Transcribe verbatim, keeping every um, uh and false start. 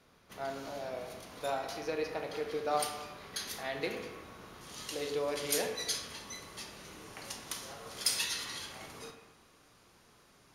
and uh, the scissor is connected to the handle placed over here.